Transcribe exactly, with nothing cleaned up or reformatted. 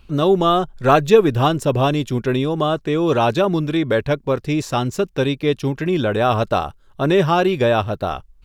નવમાં રાજ્ય વિધાનસભાની ચૂંટણીઓમાં તેઓ રાજામુંદ્રી બેઠક પરથી સાંસદ તરીકે ચૂંટણી લડ્યા હતા અને હારી ગયા હતા.